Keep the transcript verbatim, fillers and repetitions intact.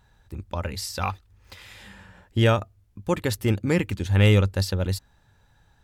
parissa. Ja podcastin merkityshän ei ole tässä välissä